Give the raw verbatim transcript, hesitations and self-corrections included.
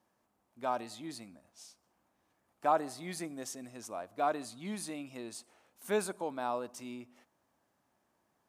God is using this. God is using this in his life. God is using his physical malady